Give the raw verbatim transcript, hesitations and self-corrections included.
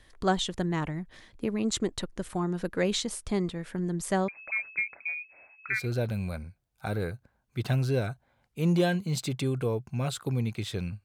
blush of the matter, the arrangement took the form of a gracious tender from themselves. गोसो जादोंमोन आरो बिथांजोआ Indian Institute of Mass Communication